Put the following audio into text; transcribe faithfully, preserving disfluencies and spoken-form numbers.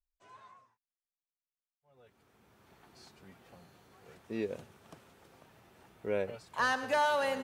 More like street punk. Like yeah. Right. I'm going